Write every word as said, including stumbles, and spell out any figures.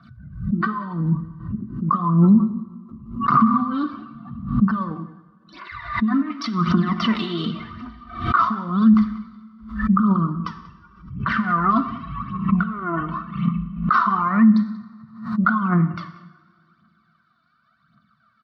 go, go, cool, go. Number two for letter A, cold, gold, curl, girl, card, guard.